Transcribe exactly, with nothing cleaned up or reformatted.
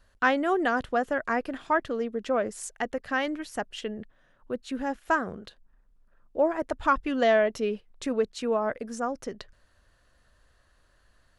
I know not whether I can heartily rejoice at the kind reception which you have found, or at the popularity to which you are exalted.